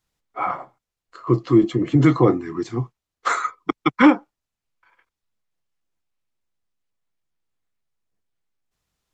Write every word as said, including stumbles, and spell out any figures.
아, 그것도 좀 힘들 것 같네요. 그죠?